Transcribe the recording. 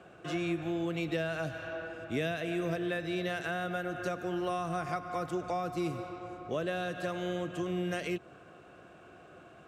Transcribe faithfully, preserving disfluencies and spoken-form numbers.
أجيبوا نداءه يا أيها الذين آمنوا اتقوا الله حق تقاته ولا تموتن إلا